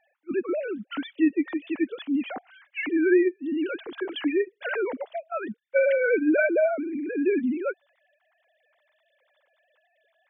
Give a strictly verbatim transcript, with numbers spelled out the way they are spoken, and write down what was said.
Je ne connais pas tout ce qui est excessif et tout ce qui est ça. Je suis désolé, l'immigration c'est un sujet très important. Euh, la, la, l'immigration.